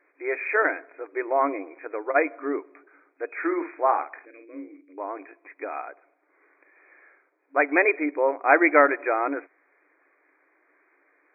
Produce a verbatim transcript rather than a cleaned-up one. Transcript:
the assurance of belonging to the right group, the true flock that alone belonged to God. Like many people, I regarded John as